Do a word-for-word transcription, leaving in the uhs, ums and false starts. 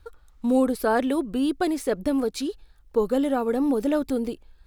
మూడుసార్లు బీప్ అని శబ్దం వచ్చి, పొగలు రావడం మొదలవుతుంది.